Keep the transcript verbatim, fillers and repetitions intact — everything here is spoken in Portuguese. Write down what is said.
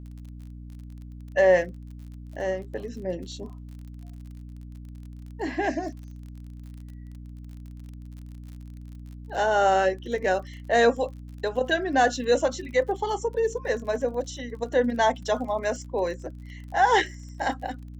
É, é, infelizmente. Ai, que legal. É, eu vou, eu vou terminar de ver, eu só te liguei pra falar sobre isso mesmo, mas eu vou te, eu vou terminar aqui de arrumar minhas coisas.